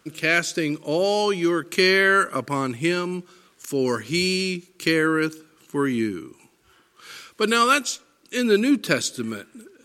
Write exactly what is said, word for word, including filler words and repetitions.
casting all your care upon him, for he careth for you. But now that's in the New Testament.